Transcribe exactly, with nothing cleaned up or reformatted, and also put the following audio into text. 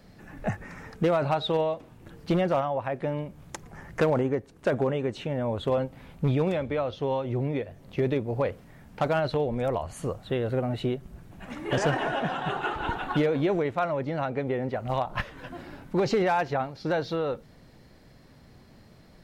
另外他说，今天早上我还跟跟我的一个在国内一个亲人我说，你永远不要说永远，绝对不会。他刚才说我们有老四，所以这个东西也是也也违反了我经常跟别人讲的话。不过谢谢阿强，实在是